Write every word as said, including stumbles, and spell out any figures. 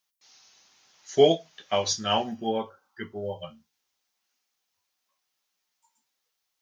Vogt aus Naumburg geboren.